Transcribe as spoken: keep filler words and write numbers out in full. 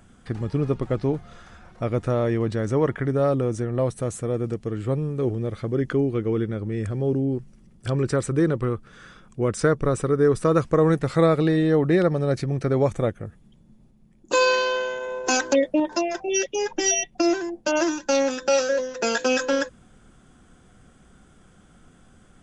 خدمتونو ته پکاتو هغه ته یو جایزه ورکړې ده ل زین الله استاد سره د پر ژوند او هنر خبرې کوو غوولې نغمه هم ورو هم له چار سده نه په واتس اپ را سره د استاد خبرونه ته خراغلي او ډیره مننه چې موږ ته د وخت راکړ.